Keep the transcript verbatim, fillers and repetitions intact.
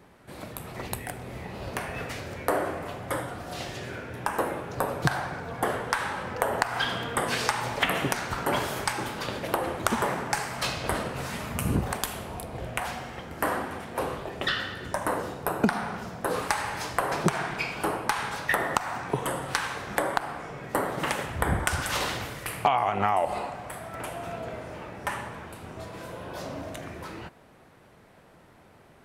Ah, now.